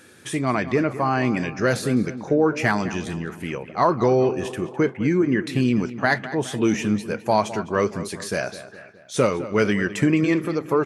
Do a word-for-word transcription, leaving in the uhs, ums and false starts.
focusing on identifying and addressing the core challenges in your field. Our goal is to equip you and your team with practical solutions that foster growth and success. So, whether you're tuning in for the first